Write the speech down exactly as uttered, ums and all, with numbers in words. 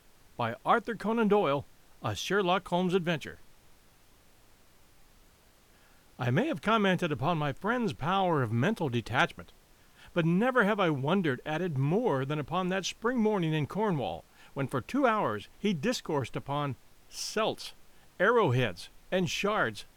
by Arthur Conan Doyle, a Sherlock Holmes adventure. I may have commented upon my friend's power of mental detachment, but never have I wondered at it more than upon that spring morning in Cornwall, when for two hours he discoursed upon celts, arrowheads, and shards